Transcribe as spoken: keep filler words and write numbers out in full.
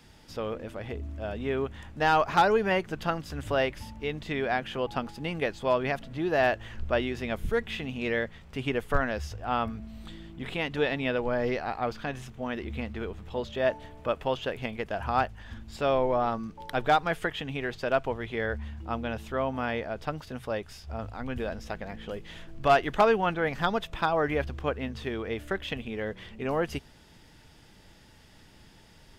So if I hit uh, U. Now, how do we make the tungsten flakes into actual tungsten ingots? Well, we have to do that by using a friction heater to heat a furnace. Um, you can't do it any other way. I, I was kind of disappointed that you can't do it with a pulse jet, but pulse jet can't get that hot. So um, I've got my friction heater set up over here. I'm going to throw my uh, tungsten flakes. Uh, I'm going to do that in a second, actually. But you're probably wondering, how much power do you have to put into a friction heater in order to